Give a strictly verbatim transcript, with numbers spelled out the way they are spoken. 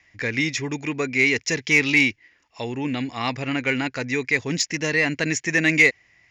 ಗಲೀಜ್ ಹುಡುಗ್ರ ಬಗ್ಗೆ ಎಚ್ಚರಿಕೆ ಇರ್ಲಿ. ಅವರು ನಮ್ ಆಭರಣಗಳನ್ನ ಕದಿಯೋಕೆ ಹೊಂಚ್ತಿದ್ದಾರೆ ಅಂತನ್ನಿಸ್ತಿದೆ ನಂಗೆ.